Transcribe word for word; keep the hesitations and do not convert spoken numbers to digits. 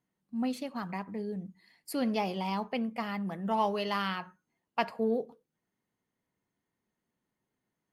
ไม่ใช่ความราบรื่น ส่วนใหญ่แล้วเป็นการเหมือนรอเวลาปะทุ